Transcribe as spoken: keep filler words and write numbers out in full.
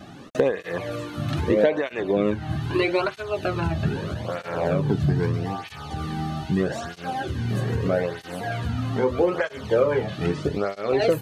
Eh, ikan dia nego. Nego na sa kota ba? Ah, kasi ganyan. Yes. Bayan. Yung punta dito eh. Yes, na.